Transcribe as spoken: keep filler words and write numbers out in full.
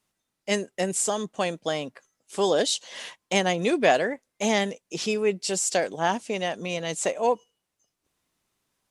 and and some point blank foolish, and I knew better, and he would just start laughing at me, and I'd say, "Oh"